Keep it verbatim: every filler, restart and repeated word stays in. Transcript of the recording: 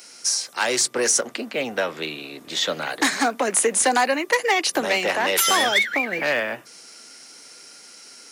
A expressão... Quem que ainda vê dicionário? Pode ser dicionário na internet também, na internet, tá? Né? Pode, pode. É.